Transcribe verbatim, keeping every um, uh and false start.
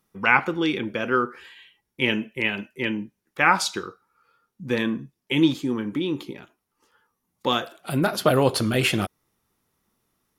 rapidly and better and, and, and faster than any human being can. But, and that's where automation